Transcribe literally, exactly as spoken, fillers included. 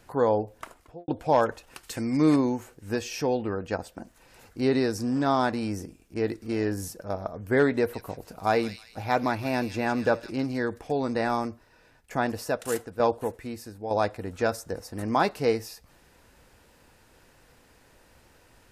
Velcro pulled apart to move this shoulder adjustment. It is not easy. It is uh, very difficult. I had my hand jammed up in here, pulling down, trying to separate the Velcro pieces while I could adjust this. And in my case,